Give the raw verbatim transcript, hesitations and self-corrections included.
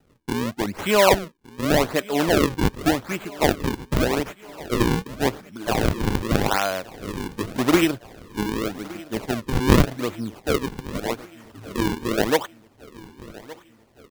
intención, no es una intención física, no es eh, pues, la, la, descubrir, descubrir los misterios, no es eh, lógico.